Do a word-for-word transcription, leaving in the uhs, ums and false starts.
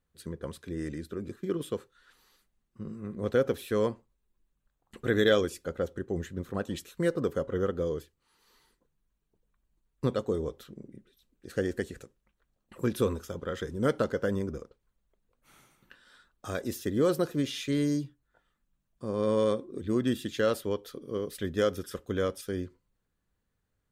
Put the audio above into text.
там склеили из других вирусов. Вот это все проверялось как раз при помощи информатических методов и опровергалось. Ну, такой вот, исходя из каких-то эволюционных соображений. Но это так, это анекдот. А из серьезных вещей э, люди сейчас вот э, следят за циркуляцией